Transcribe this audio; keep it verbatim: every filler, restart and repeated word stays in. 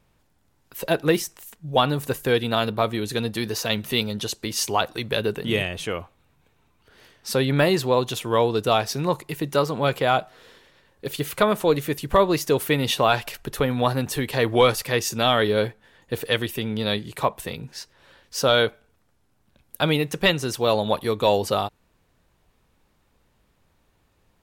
at least one of the thirty-nine above you is going to do the same thing and just be slightly better than yeah, you. Yeah, sure. So you may as well just roll the dice. And look, if it doesn't work out, if you come in forty-fifth, you probably still finish like between one and two K worst case scenario if everything, you know, you cop things. So, I mean, it depends as well on what your goals are.